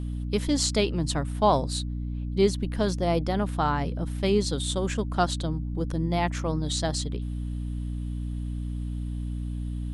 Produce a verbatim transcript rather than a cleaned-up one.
If his statements are false, it is because they identify a phase of social custom with a natural necessity.